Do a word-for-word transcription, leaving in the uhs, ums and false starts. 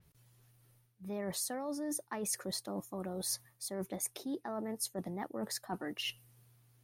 There Searls's ice crystal photos served as key elements for the network's coverage.